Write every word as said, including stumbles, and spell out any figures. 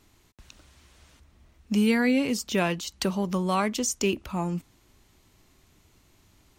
The area is judged to hold the largest date palm